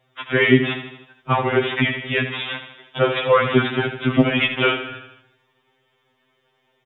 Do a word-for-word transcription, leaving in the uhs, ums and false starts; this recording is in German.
Wait, aber es gibt jetzt das äußerste Zufriedene.